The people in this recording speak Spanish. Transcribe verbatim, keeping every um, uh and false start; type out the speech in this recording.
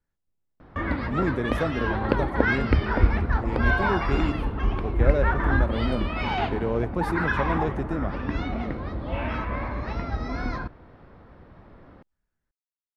Muy interesante lo que comentaste, bien. Eh, me tengo que ir, porque ahora después tengo una reunión, pero después seguimos charlando de este tema.